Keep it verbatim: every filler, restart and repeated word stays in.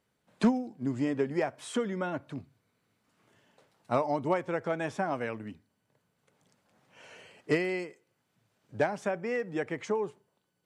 Tout nous vient de lui, absolument tout. Alors, on doit être reconnaissant envers lui. Et dans sa Bible, il y a quelque chose